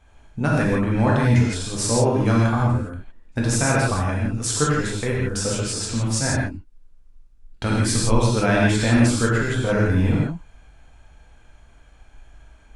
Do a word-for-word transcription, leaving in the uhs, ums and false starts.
Nothing would be more dangerous to the soul of a young convert than to satisfy him that the Scriptures favored such a system of sin. Don't you suppose that I understand the Scriptures better than you?